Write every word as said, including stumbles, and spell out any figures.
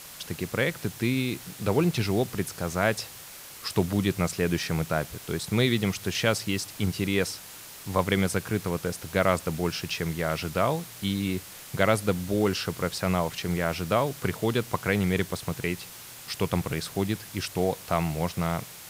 такие проекты, ты довольно тяжело предсказать, что будет на следующем этапе. То есть мы видим, что сейчас есть интерес во время закрытого теста гораздо больше, чем я ожидал, и гораздо больше профессионалов, чем я ожидал, приходят, по крайней мере, посмотреть, что там происходит и что там можно